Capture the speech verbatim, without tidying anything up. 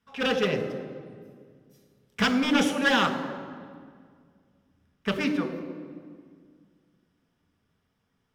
occhio la gente, cammina sulle acque, capito?